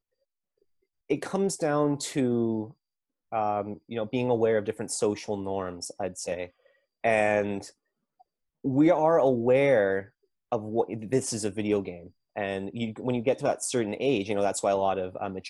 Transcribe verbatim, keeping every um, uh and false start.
it comes down to, um, you know, being aware of different social norms, I'd say. And we are aware of what this is a video game. And you, when you get to that certain age, you know, that's why a lot of um, mature